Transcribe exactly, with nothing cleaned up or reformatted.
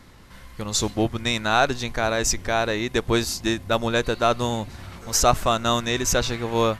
Eu não sou bobo nem nada de encarar esse cara aí. Depois de, da mulher ter dado um, um safanão nele, você acha que eu vou